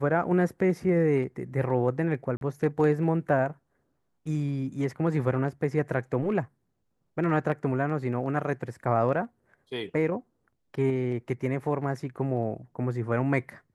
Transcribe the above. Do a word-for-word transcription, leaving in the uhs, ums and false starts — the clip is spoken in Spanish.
fuera una especie de, de- de robot en el cual vos te puedes montar y, y es como si fuera una especie de tractomula. Bueno, no de tractomula, no, sino una retroexcavadora, Sí. pero que, que tiene forma así como, como si fuera un mecha.